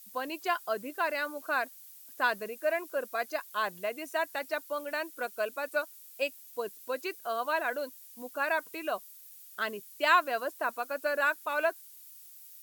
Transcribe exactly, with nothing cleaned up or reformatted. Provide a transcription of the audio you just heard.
कंपनीच्या अधिकाऱ्यांमुखार सादरीकरण करपाच्या आदल्या दिसा ताच्या पंगडान प्रकल्पाचो एक पचपचीत अहवाल हाडून मुखार आपटिलो आनी त्या वेवस्थापकाचो राग पावलो